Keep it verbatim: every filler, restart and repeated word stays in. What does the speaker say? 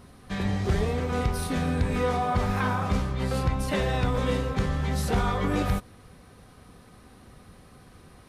Bring me to your house, tell me sorry.